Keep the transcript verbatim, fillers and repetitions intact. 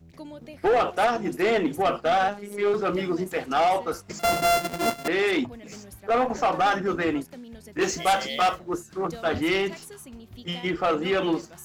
Boa tarde, Dene. Boa tarde, meus amigos internautas. Ei, estava com saudade, viu, Dene? Desse bate-papo gostoso da gente. E fazíamos